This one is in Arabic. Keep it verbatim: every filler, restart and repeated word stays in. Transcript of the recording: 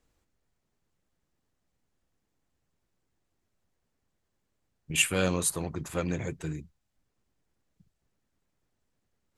مش فاهم يا اسطى، ممكن تفهمني الحتة دي؟